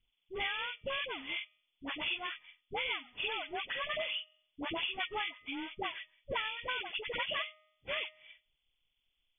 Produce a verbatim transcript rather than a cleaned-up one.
なぜだね。私はまだ手を抜かない。私の声が伝わったらダウンロードしてください。はい。